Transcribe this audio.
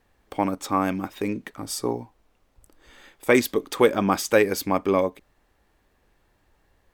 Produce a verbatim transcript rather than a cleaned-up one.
Upon a time I think I saw. Facebook, Twitter, my status, my blog.